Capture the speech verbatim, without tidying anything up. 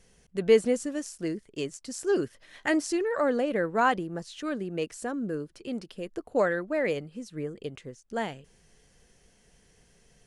The business of a sleuth is to sleuth, and sooner or later Roddy must surely make some move to indicate the quarter wherein his real interest lay.